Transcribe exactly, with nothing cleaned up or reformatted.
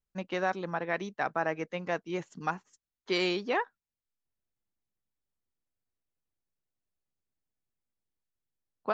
Tiene que darle Margarita para que tenga diez más que ella.